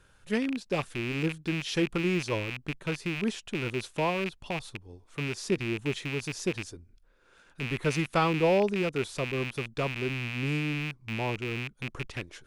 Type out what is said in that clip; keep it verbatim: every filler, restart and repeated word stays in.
James Duffy lived in Chapelizod because he wished to live as far as possible from the city of which he was a citizen, and because he found all the other suburbs of Dublin mean, modern, and pretentious.